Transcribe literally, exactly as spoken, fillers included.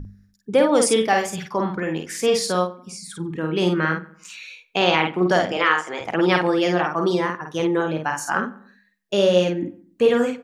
Debo decir que a veces compro en exceso, ese es un problema, eh, al punto de que nada, se me termina pudiendo la comida, a quien no le pasa. Eh, pero después